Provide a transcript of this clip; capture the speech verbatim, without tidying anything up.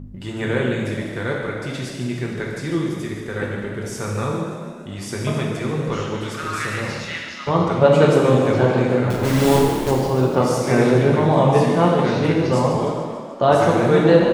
Генеральные директора практически не контактируют с директорами по персоналу и самим отделом по работе с персоналом. Ben de bunu özellikle bu taslaya veriyorum ama Amerikan bir zaman daha çok böyle